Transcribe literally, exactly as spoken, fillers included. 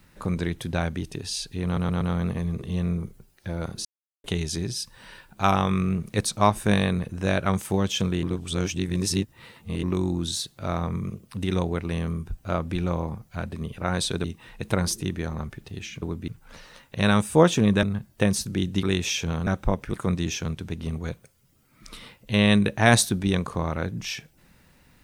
secondary to diabetes. You know, no, no, no. In in, in uh, cases, um, it's often that unfortunately you lose um, the lower limb uh, below uh, the knee, right? So the, a transtibial amputation would be, and unfortunately, then tends to be deletion, a popular condition to begin with, and has to be encouraged.